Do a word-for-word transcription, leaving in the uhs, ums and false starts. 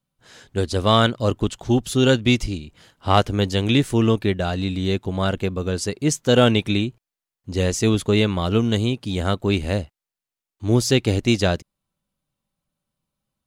جو جوان اور کچھ خوبصورت بھی تھی، ہاتھ میں جنگلی پھولوں کی ڈالی لیے کمار کے بغل سے اس طرح نکلی جیسے اس کو یہ معلوم نہیں کہ یہاں کوئی ہے۔ منہ سے کہتی جاتی